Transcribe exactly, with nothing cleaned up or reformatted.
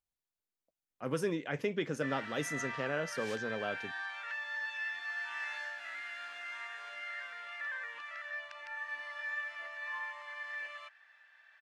I wasn't, I think because I'm not licensed in Canada, so I wasn't allowed to.